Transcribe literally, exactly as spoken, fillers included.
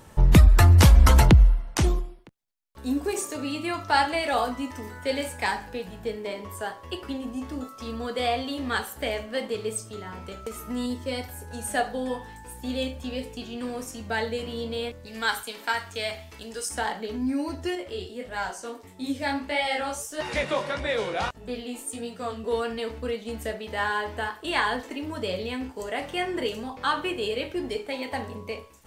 In questo video parlerò di tutte le scarpe di tendenza e quindi di tutti i modelli must have delle sfilate. Sneakers, i sabot, stiletti vertiginosi, ballerine. Il must infatti è indossarle nude e il raso. I camperos, che tocca a me ora, bellissimi con gonne oppure jeans a vita alta, e altri modelli ancora che andremo a vedere più dettagliatamente.